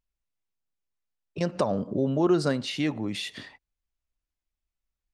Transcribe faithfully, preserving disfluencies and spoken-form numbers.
Então, o Muros Antigos